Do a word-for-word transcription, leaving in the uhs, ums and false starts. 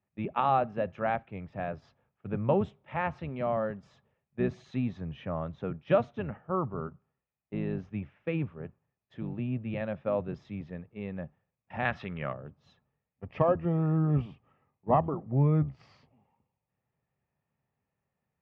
the odds that DraftKings has for the most passing yards this season, Sean. So Justin Herbert is the favorite to lead the N F L this season in passing yards. The Chargers, Robert Woods.